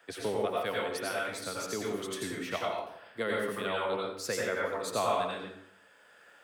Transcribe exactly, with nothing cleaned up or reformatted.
Because for that film, it's that Atkinson still was too sharp. Going from, you know, I want to save everyone at the start and then